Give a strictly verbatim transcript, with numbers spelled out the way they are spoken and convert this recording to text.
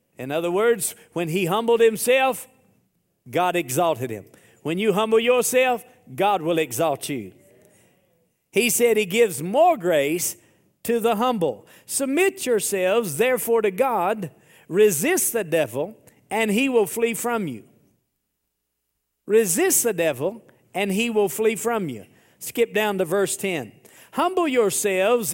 In other words, when he humbled himself, God exalted him. When you humble yourself, God will exalt you. He said he gives more grace to the humble. Submit yourselves, therefore, to God. Resist the devil, and he will flee from you. Resist the devil, and he will flee from you. Skip down to verse ten. Humble yourselves